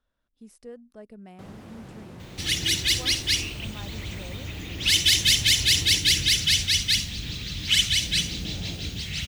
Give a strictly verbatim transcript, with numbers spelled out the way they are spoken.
He stood like a man in a dream. What am I betrayed?